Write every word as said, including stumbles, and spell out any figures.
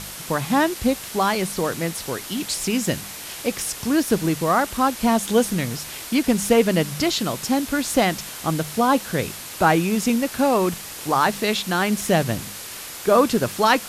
for hand-picked fly assortments for each season. Exclusively for our podcast listeners, you can save an additional ten percent on the Fly Crate by using the code fly fish ninety-seven. Go to the fly